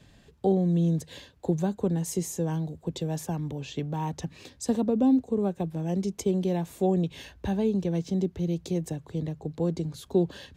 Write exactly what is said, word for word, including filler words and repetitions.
all means kubva kuna sisi vangu kuti vasambozvibata. Saka baba mukuru vakabva vanditengera foni pavainge vachindiperekedza kuenda kuboarding school.